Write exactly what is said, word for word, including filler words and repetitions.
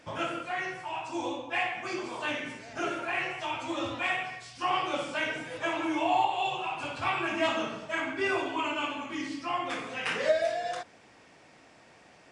The saints are to affect weak saints. The saints are to affect stronger saints. And we all ought to come together and build one another to be stronger saints. Yeah.